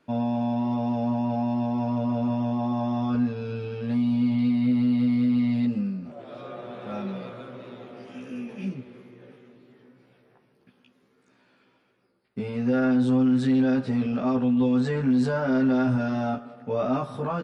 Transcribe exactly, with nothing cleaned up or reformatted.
إذا زلزلت الأرض زلزالها وأخرج